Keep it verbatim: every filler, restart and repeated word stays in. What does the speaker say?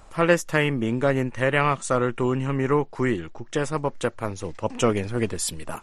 팔레스타인 민간인 대량 학살을 도운 혐의로 구일 국제사법재판소 법정에 서게 됐습니다.